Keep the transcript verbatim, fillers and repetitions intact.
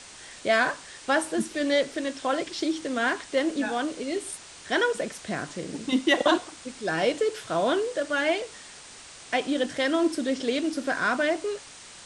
Ja, was das für eine, für eine tolle Geschichte macht, denn ja. Yvonne ist Trennungsexpertin ja. und begleitet Frauen dabei, ihre Trennung zu durchleben, zu verarbeiten,